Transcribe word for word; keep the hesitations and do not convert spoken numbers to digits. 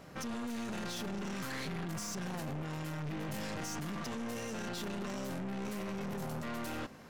The way that you're looking inside my head, it's not the way that you love me.